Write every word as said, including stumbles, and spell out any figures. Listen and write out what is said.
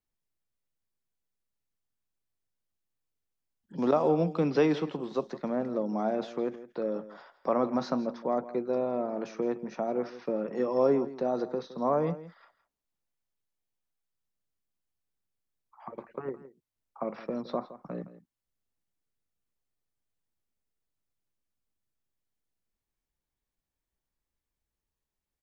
لا، وممكن زي صوته بالظبط كمان لو معايا شوية آه، برامج مثلا مدفوعة كده، على شوية مش عارف اي اي وبتاع ذكاء اصطناعي. حرفيا، حرفيا صح، أيوة.